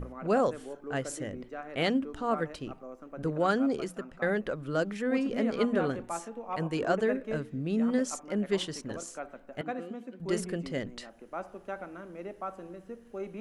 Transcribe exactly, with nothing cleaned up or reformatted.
Wealth, I said, and poverty. The one is the parent of luxury and indolence, and the other of meanness and viciousness, and discontent.